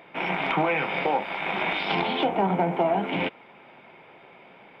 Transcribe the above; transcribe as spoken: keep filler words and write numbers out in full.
dix-sept heures vingt.